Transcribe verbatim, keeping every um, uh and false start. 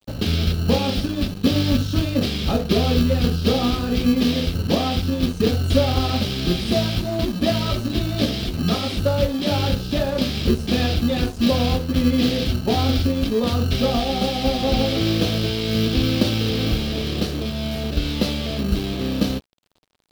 Ваши души, огонь жарит, ваши сердца, вы все увязли, настоящим, и свет не смотрит в ваши глаза.